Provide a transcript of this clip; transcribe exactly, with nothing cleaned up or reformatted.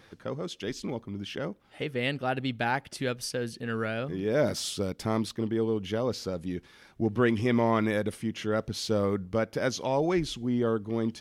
The co-host, Jason, welcome to the show. Hey, Van. Glad to be back two episodes in a row. Yes. Uh, Tom's going to be a little jealous of you. We'll bring him on at a future episode. But as always, we are going to